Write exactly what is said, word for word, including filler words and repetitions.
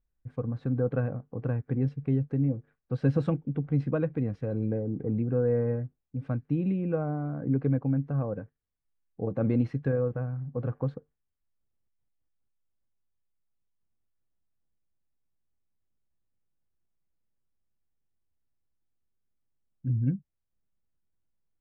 información de otras, otras experiencias que hayas tenido. Entonces, esas son tus principales experiencias, el, el- el libro de infantil y, la, y lo que me comentas ahora. O también hiciste otras, otras cosas. Ujú.